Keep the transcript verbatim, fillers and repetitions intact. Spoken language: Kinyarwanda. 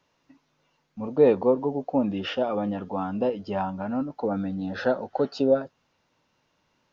mu rwego rwo gukundisha Abanyarwanda igihangano no kubamenyesha uko kiba